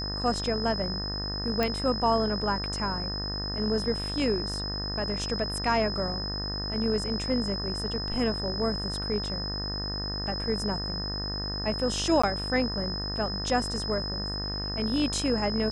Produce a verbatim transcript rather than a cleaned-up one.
Kostya Levin, who went to a ball in a black tie and was refused by the Strubetskaya girl, and who is intrinsically such a pitiful, worthless creature. That proves nothing. I feel sure Franklin felt just as worthless, and he too had no